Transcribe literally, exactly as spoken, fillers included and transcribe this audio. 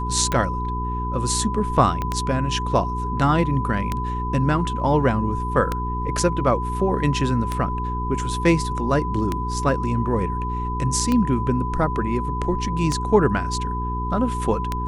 scarlet, of a superfine Spanish cloth dyed in grain and mounted all round with fur, except about four inches in the front, which was faced with light blue, slightly embroidered, and seemed to have been the property of a Portuguese quartermaster, not of foot,